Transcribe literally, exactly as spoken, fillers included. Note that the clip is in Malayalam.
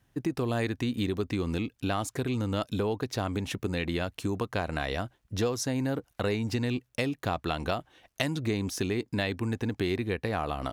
ആയിരത്തി തൊള്ളായിരത്തി ഇരുപത്തിയൊന്നിൽ ലാസ്കറിൽ നിന്ന് ലോക ചാമ്പ്യൻഷിപ്പ് നേടിയ ക്യൂബക്കാരനായ ജോസൈനർ റെയ്ഞ്ചനെൽ എൽ കാപ്ലാങ്ക, എൻഡ് ഗെയിംസിലെ നൈപുണ്യത്തിന് പേരുകേട്ടയാളാണ്.